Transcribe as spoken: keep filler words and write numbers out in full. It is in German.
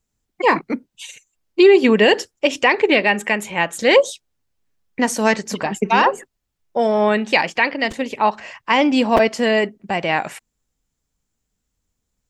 Ja, liebe Judith, ich danke dir ganz, ganz herzlich, dass du heute zu Ich Gast danke dir. warst. Und ja, ich danke natürlich auch allen, die heute bei der